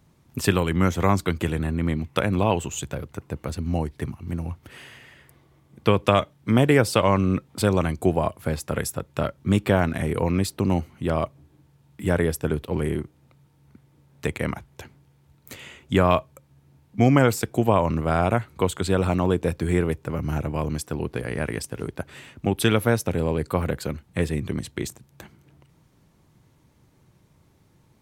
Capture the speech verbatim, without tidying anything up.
Sillä oli myös ranskankielinen nimi, mutta en lausu sitä, jotta ette pääse moittimaan minua. Tuota, mediassa on sellainen kuva festarista, että mikään ei onnistunut ja järjestelyt oli tekemättä. Ja mun mielestä se kuva on väärä, koska siellähän oli tehty hirvittävä määrä valmisteluita ja järjestelyitä, mutta sillä festarilla oli kahdeksan esiintymispistettä.